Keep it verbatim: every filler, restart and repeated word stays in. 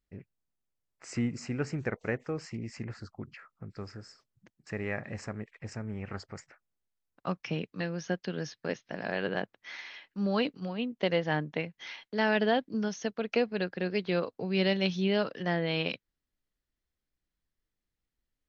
Eh, sí, sí los interpreto, sí, sí los escucho. Entonces, sería esa mi, esa mi respuesta. Ok, me gusta tu respuesta, la verdad. Muy, muy interesante. La verdad, no sé por qué, pero creo que yo hubiera elegido la de